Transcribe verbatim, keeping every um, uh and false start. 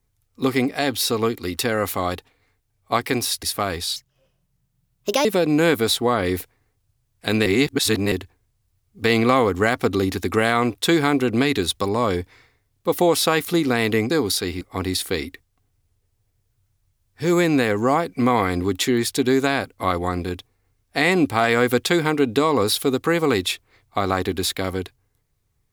looking absolutely terrified. I can see his face. He gave a nervous wave, and there was Ned, being lowered rapidly to the ground two hundred metres below, before safely landing Dilsey on his feet. Who in their right mind would choose to do that, I wondered, and pay over two hundred dollars for the privilege, I later discovered.